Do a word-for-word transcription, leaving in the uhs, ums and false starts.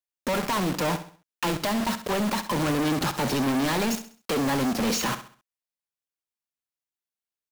Por tanto, hay tantas cuentas como elementos patrimoniales tenga la empresa.